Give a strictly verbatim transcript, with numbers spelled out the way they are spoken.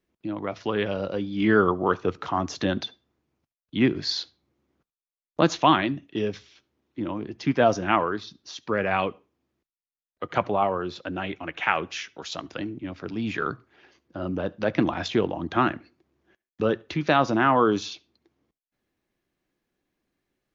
you know, roughly a, a year worth of constant use. Well, that's fine if, you know, two thousand hours spread out a couple hours a night on a couch or something, you know, for leisure, um, that, that can last you a long time. But two thousand hours